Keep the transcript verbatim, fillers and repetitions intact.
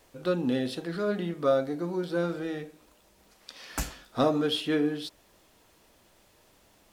Donnez cette jolie bague que vous avez. Ah, monsieur,